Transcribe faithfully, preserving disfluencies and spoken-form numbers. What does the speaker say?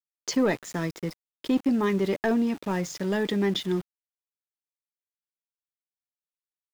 Too excited. Keep in mind that it only applies to low-dimensional